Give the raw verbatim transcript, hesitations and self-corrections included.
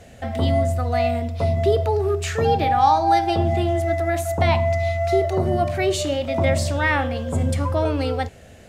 abuse the land, people who treated all living things with respect, people who appreciated their surroundings and took only what